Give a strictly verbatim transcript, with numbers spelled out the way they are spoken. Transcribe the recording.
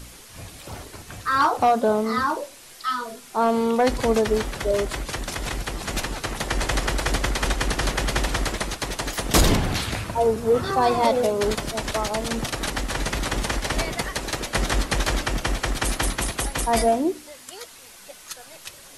Ow. Hold on. Ow. Ow. Um, recorded these days. I wish oh. I had a reset button. Pardon?